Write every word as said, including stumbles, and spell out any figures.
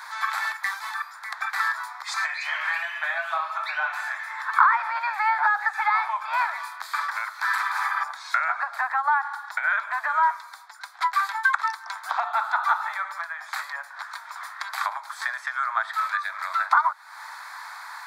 İşte Cemre'nin beyaz atlı prensi. Ay benim beyaz atlı prensim. Gagalar. Gagalar. Yok böyle bir şey ya. Pamuk seni seviyorum aşkım da Cemre ona. Pamuk.